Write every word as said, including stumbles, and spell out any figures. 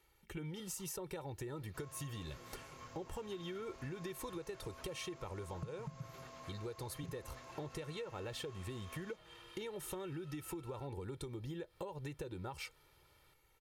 Le mille six cent quarante et un du Code civil. En premier lieu, le défaut doit être caché par le vendeur. Il doit ensuite être antérieur à l'achat du véhicule. Et enfin, le défaut doit rendre l'automobile hors d'état de marche